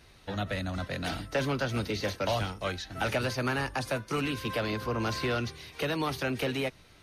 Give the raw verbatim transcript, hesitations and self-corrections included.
Una pena, una pena. Tens moltes notícies per oh, això. Oh, el cap de setmana ha estat prolífic amb informacions que demostren que el dia...